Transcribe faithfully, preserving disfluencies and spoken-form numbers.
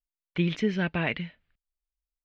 Deltidsarbejde